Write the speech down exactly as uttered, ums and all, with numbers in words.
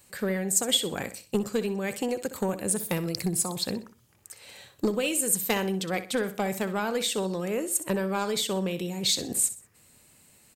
career in social work, including working at the court as a family consultant. Louise is a founding director of both O'Reilly Shaw Lawyers and O'Reilly Shaw Mediations.